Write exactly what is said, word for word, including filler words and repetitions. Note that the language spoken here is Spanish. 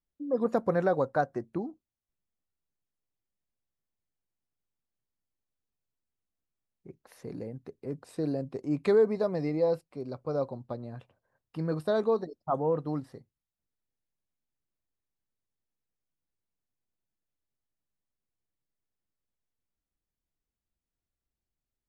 Me gusta ponerle aguacate, ¿tú? Excelente, excelente. ¿Y qué bebida me dirías que la puedo acompañar? Que me gustaría algo de sabor dulce.